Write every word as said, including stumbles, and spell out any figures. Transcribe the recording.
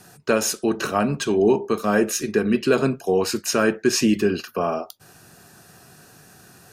dass Otranto bereits in der mittleren Bronzezeit besiedelt war.